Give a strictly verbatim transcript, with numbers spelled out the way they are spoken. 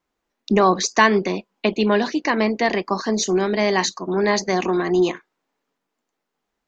No obstante, etimológicamente recogen su nombre de las comunas de Rumanía.